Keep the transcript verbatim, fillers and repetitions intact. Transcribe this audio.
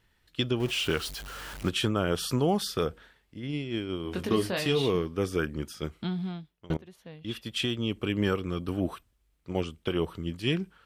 Скидывать шерсть, начиная с носа и вдоль тела до задницы. Угу. И в течение примерно двух, может, трех недель